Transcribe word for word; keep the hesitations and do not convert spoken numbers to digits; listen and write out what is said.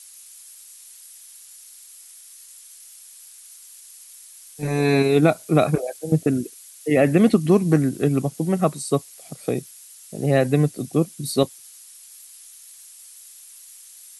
آه لا لا، هي قدمت ال... هي قدمت الدور بال... اللي مطلوب منها بالظبط حرفيا. يعني هي قدمت الدور بالظبط.